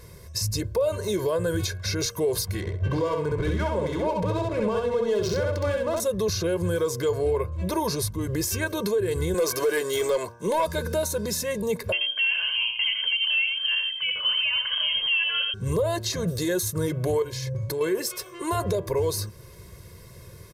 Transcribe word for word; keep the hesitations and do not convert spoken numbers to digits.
Степан Иванович Шишковский. Главным приемом его было приманивание жертвы на задушевный разговор, дружескую беседу дворянина с дворянином. Ну а когда собеседник на чудесный борщ, то есть на допрос.